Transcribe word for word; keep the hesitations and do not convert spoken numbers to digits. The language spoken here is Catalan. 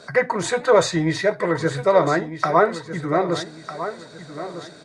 Aquest concepte va ser iniciat per l'exèrcit alemany abans i durant la